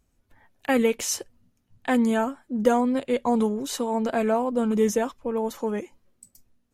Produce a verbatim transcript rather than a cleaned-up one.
Alex, Anya, Dawn et Andrew se rendent alors dans le désert pour le retrouver.